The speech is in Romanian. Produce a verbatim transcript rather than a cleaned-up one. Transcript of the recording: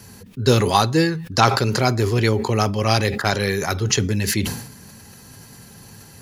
dă roade, dacă într-adevăr e o colaborare care aduce beneficii